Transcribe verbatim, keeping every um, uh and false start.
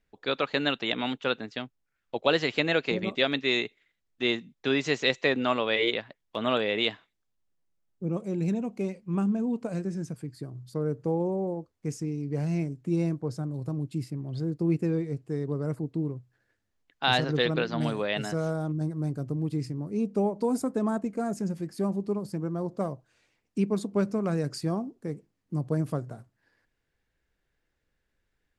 ¿O qué otro género te llama mucho la atención? ¿O cuál es el género que Bueno, definitivamente de, tú dices, este no lo veía o no lo vería? bueno, el género que más me gusta es el de ciencia ficción, sobre todo que si viajes en el tiempo, esa me gusta muchísimo. No sé si tuviste este, Volver al Futuro. Ah, Esa esas película películas son muy me, buenas. esa me, me encantó muchísimo. Y todo, toda esa temática de ciencia ficción, futuro, siempre me ha gustado. Y por supuesto las de acción que no pueden faltar.